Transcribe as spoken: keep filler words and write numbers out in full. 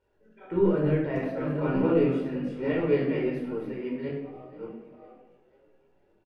Two other types of convolutions that will be useful. So you will